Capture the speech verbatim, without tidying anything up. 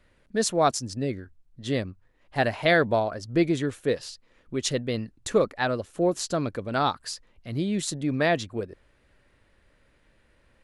Miss Watson's nigger, Jim, had a hairball as big as your fist, which had been took out of the fourth stomach of an ox, and he used to do magic with it.